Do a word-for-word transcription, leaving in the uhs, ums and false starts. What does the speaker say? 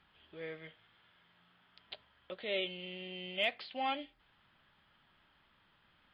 wherever. Okay, next one.